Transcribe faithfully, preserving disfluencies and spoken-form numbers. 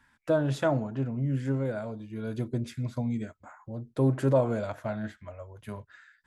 但是像我这种预知未来，我就觉得就更轻松一点吧。我都知道未来发生什么了，我就